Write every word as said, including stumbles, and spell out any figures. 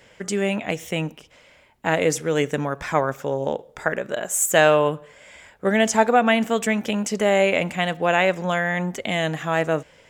we're doing, I think, uh, is really the more powerful part of this. So we're going to talk about mindful drinking today and kind of what I have learned and how I've